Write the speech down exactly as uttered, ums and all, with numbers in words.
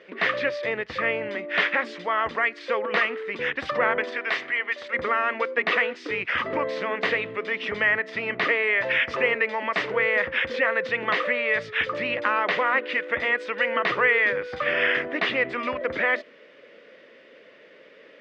Just entertain me, that's why I write so lengthy, describing to the spiritually blind what they can't see. Books on tape for the humanity impaired, standing on my square, challenging my fears. D I Y kid for answering my prayers. They can't dilute the passion.